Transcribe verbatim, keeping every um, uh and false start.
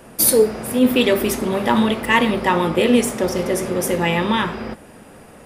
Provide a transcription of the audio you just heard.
Sim, filha, eu fiz com muito amor e carinho, tá uma delícia, tenho certeza que você vai amar.